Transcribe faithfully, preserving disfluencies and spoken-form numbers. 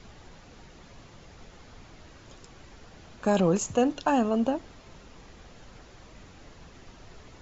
король стент айленда